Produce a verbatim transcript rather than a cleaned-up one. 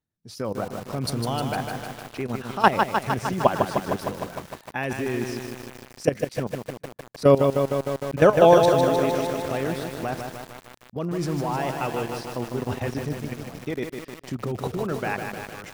Still around. Clemson linebacker Jalen Hyatt, Tennessee wide receiver, still around, as is Cedric Tillman. So there are some major players left. One reason why I was a little hesitant if I did it to go cornerback